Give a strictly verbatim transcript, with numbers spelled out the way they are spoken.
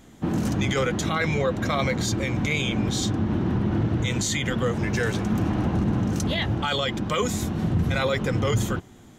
you go to Time Warp Comics and Games in Cedar Grove, New Jersey. Yeah. I liked both, and I liked them both for